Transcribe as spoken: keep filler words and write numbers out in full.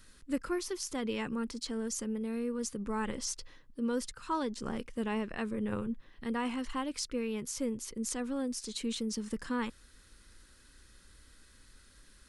The course of study at Monticello Seminary was the broadest, the most college-like that I have ever known, and I have had experience since in several institutions of the kind.